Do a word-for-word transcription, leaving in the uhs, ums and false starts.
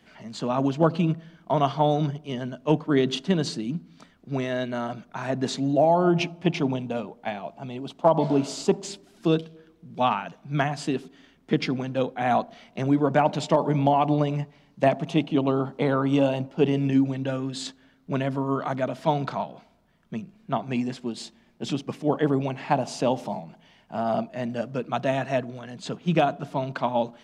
And so I was working on a home in Oak Ridge, Tennessee, when um, I had this large picture window out. I mean, it was probably six foot wide, massive picture window out. And we were about to start remodeling that particular area and put in new windows whenever I got a phone call. I mean, not me, this was this was before everyone had a cell phone. Um, and uh, but my dad had one, and so he got the phone call,